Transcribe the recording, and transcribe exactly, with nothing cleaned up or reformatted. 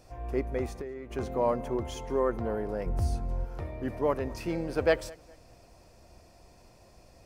Cape May Stage has gone to extraordinary lengths. We brought in teams of ex